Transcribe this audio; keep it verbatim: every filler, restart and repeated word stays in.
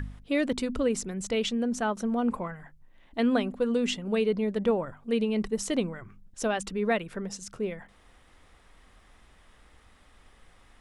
Here the two policemen stationed themselves in one corner, and Link with Lucian waited near the door leading into the sitting room, so as to be ready for Missus Clear.